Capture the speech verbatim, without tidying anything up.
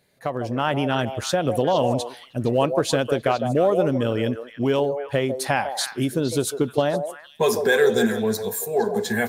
covers ninety-nine percent of the loans, and the one percent that got more than a million will pay tax. Ethan, is this a good plan? Well, it's better than it was before, but you have